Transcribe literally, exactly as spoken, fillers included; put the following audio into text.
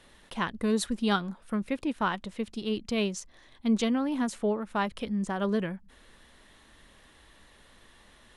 Cat goes with young from fifty-five to fifty-eight days and generally has four or five kittens at a litter.